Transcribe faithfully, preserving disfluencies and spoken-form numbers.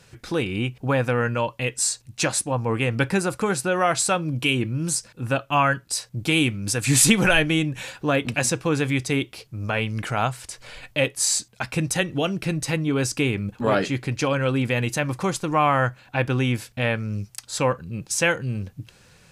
play, whether or not it's just one more game. Because of course there are some games that aren't games, if you see what I mean. Like, mm-hmm. I suppose if you take Minecraft, it's a content one continuous game right. which you can join or leave anytime. Of course there are, I believe, um certain certain